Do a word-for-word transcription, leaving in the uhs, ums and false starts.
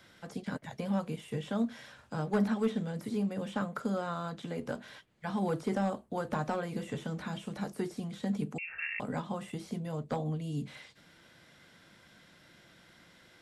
经常打电话给学生，呃，问他为什么最近没有上课啊之类的。然后我接到我打到了一个学生，他说他最近身体不好，然后学习没有动力。